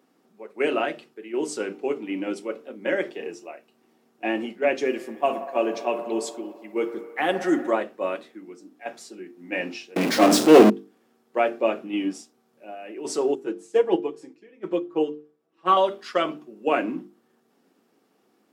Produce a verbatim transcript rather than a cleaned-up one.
what we're like, but he also importantly knows what America is like. And he graduated from Harvard College, Harvard Law School. He worked with Andrew Breitbart, who was an absolute mensch, and he transformed Breitbart News. Uh, he also authored several books, including a book called How Trump Won,